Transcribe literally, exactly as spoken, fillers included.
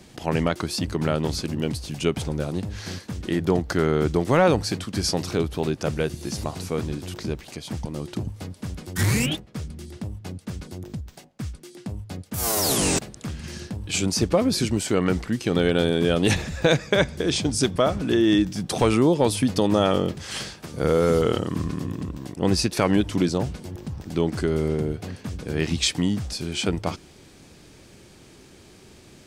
On prend les Macs aussi, comme l'a annoncé lui-même Steve Jobs l'an dernier. Et donc, euh, donc voilà, donc c'est, tout est centré autour des tablettes, des smartphones et de toutes les applications qu'on a autour. Je ne sais pas, parce que je me souviens même plus qu'il y en avait l'année dernière. Je ne sais pas, les trois jours. Ensuite, on a, euh, on essaie de faire mieux tous les ans. Donc, euh, Eric Schmidt, Sean Parker.